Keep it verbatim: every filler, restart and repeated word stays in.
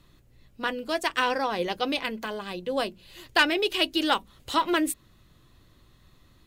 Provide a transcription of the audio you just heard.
มันก็จะอร่อยแล้วก็ไม่อันตรายด้วยแต่ไม่มีใครกินหรอกเพราะมัน